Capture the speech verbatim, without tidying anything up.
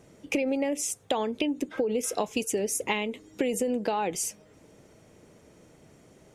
Criminals taunted the police officers and prison guards.